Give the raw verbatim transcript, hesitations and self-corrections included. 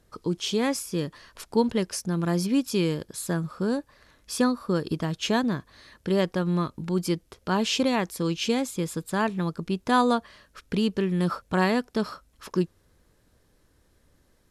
участие в комплексном развитии Санхэ, Сянхэ и Дачана. При этом будет поощряться участие социального капитала в прибыльных проектах, включая